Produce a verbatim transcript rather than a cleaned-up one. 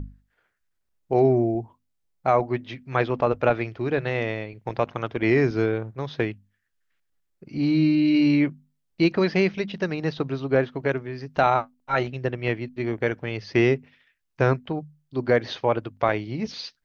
Ou algo de, mais voltado para aventura, né? Em contato com a natureza, não sei. E, e aí comecei a refletir também, né, sobre os lugares que eu quero visitar ainda na minha vida, que eu quero conhecer, tanto lugares fora do país,